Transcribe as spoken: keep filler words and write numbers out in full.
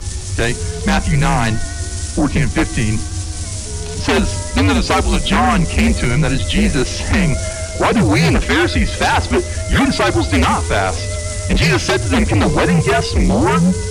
Okay, Matthew nine, fourteen and fifteen says, then the disciples of John came to him, that is Jesus, saying, why do we and the Pharisees fast, but your disciples do not fast? And Jesus said to them, can the wedding guests mourn